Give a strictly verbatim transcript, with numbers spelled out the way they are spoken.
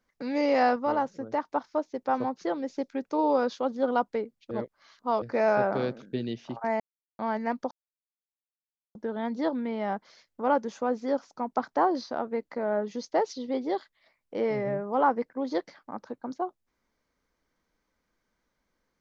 Mais euh, Ouais, voilà, se ouais. taire parfois, c'est pas Ça, mentir, mais c'est plutôt euh, choisir la paix, tu vois. ouais, ouais. Donc, Ça peut euh, être bénéfique. ouais, ouais, l'important de rien dire, mais euh, voilà, de choisir ce qu'on partage avec euh, justesse, je vais dire, et Mhm. euh, voilà, avec logique, un truc comme ça.